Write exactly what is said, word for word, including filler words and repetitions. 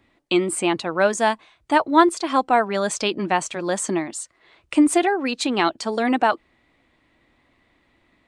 in Santa Rosa that wants to help our real estate investor listeners. Consider reaching out to learn about